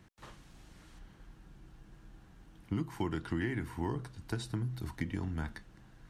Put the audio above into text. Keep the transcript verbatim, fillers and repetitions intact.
Look for the creative work The Testament of Gideon Mack.